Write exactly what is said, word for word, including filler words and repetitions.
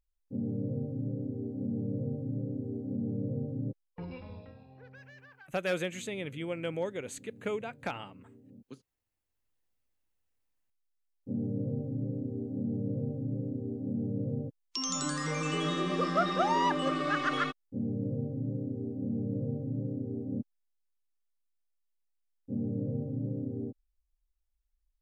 I thought that was interesting, and if you want to know more, go to skip co dot com.